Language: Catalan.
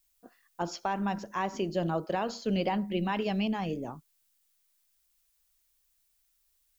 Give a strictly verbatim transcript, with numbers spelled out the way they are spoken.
els fàrmacs àcids o neutrals s'uniran primàriament a ella.